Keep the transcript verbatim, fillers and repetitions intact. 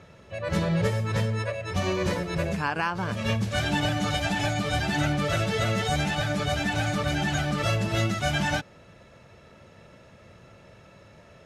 Karavan.